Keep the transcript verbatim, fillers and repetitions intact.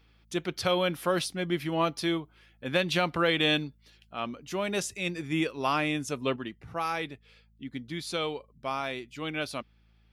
dip a toe in first, maybe if you want to, and then jump right in. Um, join us in the Lions of Liberty Pride. You can do so by joining us on